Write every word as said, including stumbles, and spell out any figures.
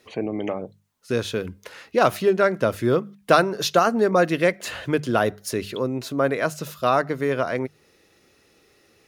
phänomenal. Sehr schön. Ja, vielen Dank dafür. Dann starten wir mal direkt mit Leipzig. Und meine erste Frage wäre eigentlich,